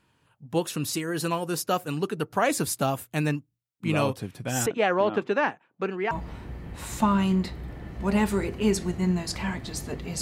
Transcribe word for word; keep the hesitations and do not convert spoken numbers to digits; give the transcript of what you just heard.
books from Sears and all this stuff and look at the price of stuff and then, you relative know, to that. yeah, relative yeah. to that. But in reality, find whatever it is within those characters that is